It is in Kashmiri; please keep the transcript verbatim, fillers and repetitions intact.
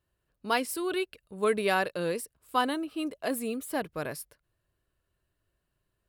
میسورٕکۍ ووڈیار ٲسۍ فنن ہٕنٛدۍ عظیٖم سرپرست۔